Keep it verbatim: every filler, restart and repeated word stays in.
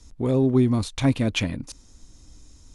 Well, we must take our chance.